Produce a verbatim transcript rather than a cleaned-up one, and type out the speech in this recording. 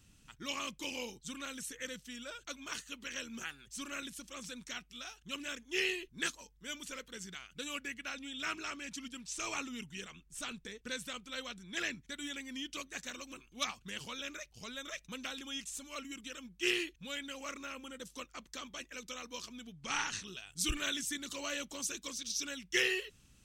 Laurent Coro journaliste R F I la ak Marc Berelman journaliste France vingt-quatre la ñoom ñaar ñii ne ko mais monsieur le président dañoo dégg daal ñuy laam-laamee ci lu jëm ci sa wàllu wér gu yaram santé président Abdoulaye Wade ne leen te du yéen a ngi nii toog jàkkaarloog man waaw mais xool leen rek xool leen rek man daal li ma yëg ci sama wàllu wér gu yaram gii mooy ne war naa mën a def kon ab campagne électorale boo xam ne bu baax la journaliste yi ne ko waaye conseil constitutionnel gii